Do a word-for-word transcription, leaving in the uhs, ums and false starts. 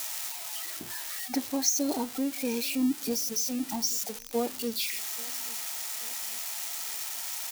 The postal abbreviation is the same as the port H.